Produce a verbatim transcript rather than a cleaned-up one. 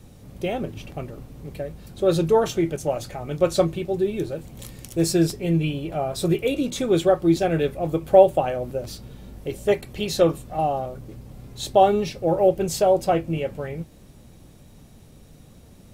damaged under. Okay, so as a door sweep, it's less common, but some people do use it. This is in the uh, so the eighty-two is representative of the profile of this, a thick piece of uh, sponge or open cell type neoprene.